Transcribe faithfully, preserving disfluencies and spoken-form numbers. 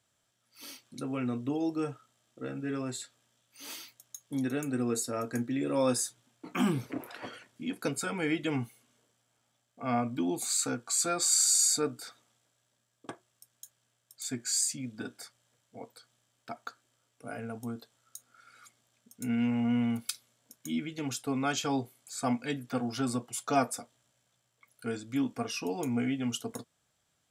довольно долго рендерилось. Не рендерилось, а компилировалось. И в конце мы видим uh, build successed, succeeded. Вот так правильно будет. И видим, что начал сам эдитор уже запускаться. То есть билд прошел, и мы видим, что